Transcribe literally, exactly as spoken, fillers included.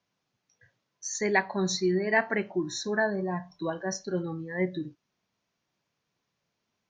Se la considera precursora de la actual gastronomía de Turquía.